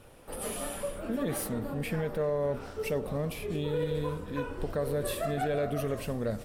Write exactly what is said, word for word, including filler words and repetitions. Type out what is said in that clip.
Jest, musimy to przełknąć i, i pokazać w niedzielę dużo lepszą grę.